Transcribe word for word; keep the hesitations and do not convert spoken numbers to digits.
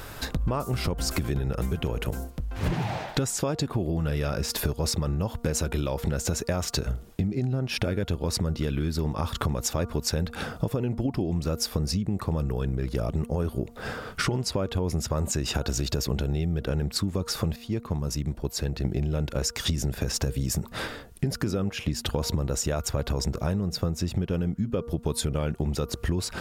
Markenshops gewinnen an Bedeutung. Das zweite Corona-Jahr ist für Rossmann noch besser gelaufen als das erste. Im Inland steigerte Rossmann die Erlöse um acht Komma zwei Prozent auf einen Bruttoumsatz von sieben Komma neun Milliarden Euro. Schon zwanzig zwanzig hatte sich das Unternehmen mit einem Zuwachs von vier Komma sieben Prozent im Inland als krisenfest erwiesen. Insgesamt schließt Rossmann das Jahr zwanzig einundzwanzig mit einem überproportionalen Umsatzplus